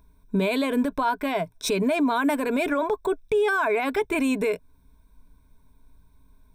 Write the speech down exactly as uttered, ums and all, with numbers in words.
மேல இருந்து பார்க்க சென்னை மாநகரமே ரொம்ப குட்டியா அழகா தெரியுது.